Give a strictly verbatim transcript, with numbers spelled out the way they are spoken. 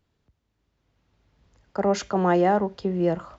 крошка моя руки вверх